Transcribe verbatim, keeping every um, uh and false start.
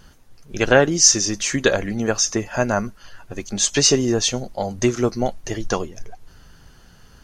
Il réalise ses études à l'université Hannam avec une spécialisation en développement territorial.